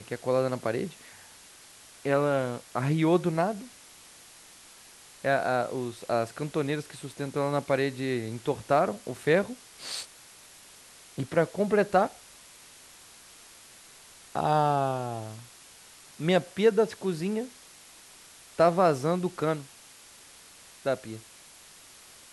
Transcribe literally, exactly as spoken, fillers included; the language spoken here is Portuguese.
que é colada na parede. Ela arriou do nada. A, a, os, as cantoneiras que sustentam ela na parede entortaram o ferro. E para completar, a minha pia da cozinha tá vazando o cano da pia.